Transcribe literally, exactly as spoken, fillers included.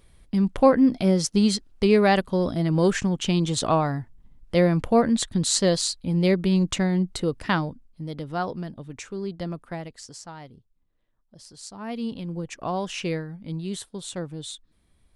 Important as these theoretical and emotional changes are, their importance consists in their being turned to account in the development of a truly democratic society, a society in which all share in useful service